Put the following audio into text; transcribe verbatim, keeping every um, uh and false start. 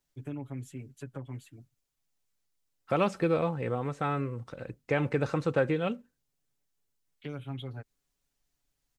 ميتين وخمسين، ستة وخمسين. خلاص كده اه يبقى مثلا كام كده، خمسة وتلاتين ألف. كده خمسة وتلاتين.